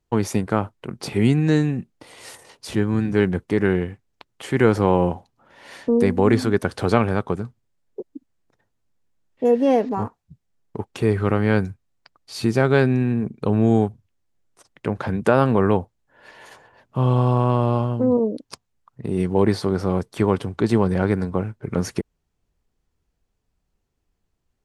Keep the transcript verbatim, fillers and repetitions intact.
하고 있으니까 좀 재밌는 질문들 몇 개를 추려서 내 음, 머릿속에 딱 저장을 해놨거든. 어, 얘기해봐. 오케이. 그러면 시작은 너무 좀 간단한 걸로 어, 응, 이 머릿속에서 기억을 좀 끄집어내야겠는 걸 밸런스 게임.